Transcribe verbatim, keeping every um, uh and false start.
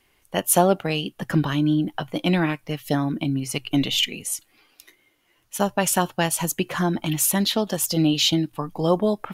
that celebrate the combining of the interactive film and music industries. South by Southwest has become an essential destination for global